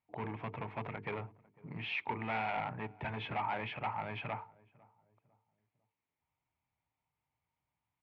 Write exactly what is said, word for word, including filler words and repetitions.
كل فترة وفترة كده، مش كلها نت هنشرح هنشرح هنشرح.